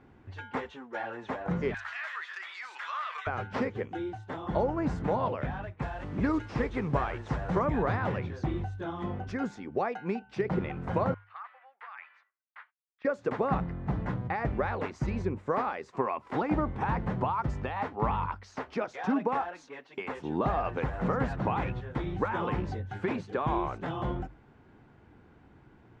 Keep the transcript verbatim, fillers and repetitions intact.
To get your rallies, rallies. It's everything you love about chicken, only smaller. New chicken bites from Rally's. Juicy white meat chicken in fun, poppable bites. Just a buck. Add Rally's seasoned fries for a flavor-packed box that rocks. Just two bucks. It's love at first bite. Rally's, feast on.